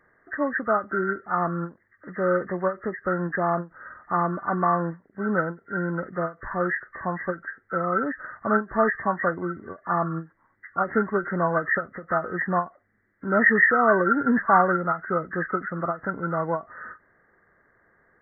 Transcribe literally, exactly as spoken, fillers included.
Talks about the um the the work that's being done um among women in the post-conflict areas. I mean, post-conflict, we um I think we can all accept that that is not necessarily entirely an accurate description, but I think we know what